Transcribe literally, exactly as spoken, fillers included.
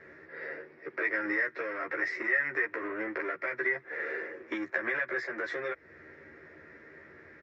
precandidato a presidente por Unión por la Patria, y también la presentación de la